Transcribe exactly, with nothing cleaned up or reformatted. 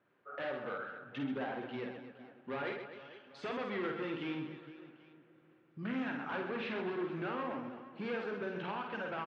ever do that again, right? Some of you are thinking, man, I wish I would have known. He hasn't been talking about